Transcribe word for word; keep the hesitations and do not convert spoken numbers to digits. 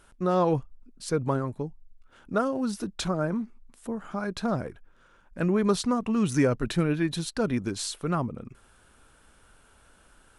"Now," said my uncle, "now is the time for high tide, and we must not lose the opportunity to study this phenomenon."